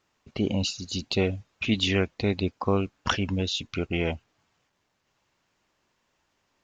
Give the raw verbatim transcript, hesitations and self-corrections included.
Il a été instituteur, puis directeur d'école primaire supérieure.